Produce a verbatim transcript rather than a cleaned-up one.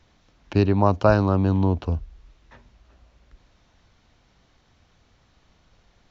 перемотай на минуту